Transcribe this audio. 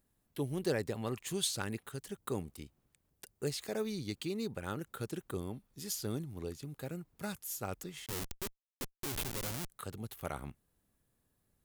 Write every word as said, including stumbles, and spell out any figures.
تہنٛد ردعمل چھ سانہ خٲطرٕ قیمتی، تہٕ أسۍ کرو یہ یقینی بناونہٕ خٲطرٕ کٲم ز سٲنۍ ملٲزم کرن پرٛیتھ ساتہٕ شٲگردن پیشورانہٕ خدمت فراہم۔